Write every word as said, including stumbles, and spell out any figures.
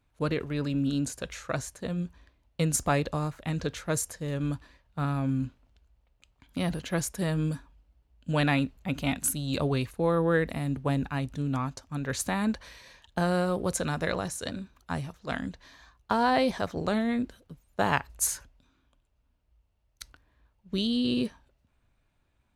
what it really means to trust him in spite of, and to trust him, um, yeah, to trust him when I, I can't see a way forward and when I do not understand. Uh, what's another lesson I have learned? I have learned that we